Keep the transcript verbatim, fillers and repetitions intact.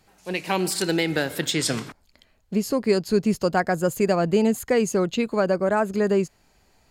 when it comes to the member for Chisholm. Високиот суд исто така заседава денеска и се очекува да го разгледа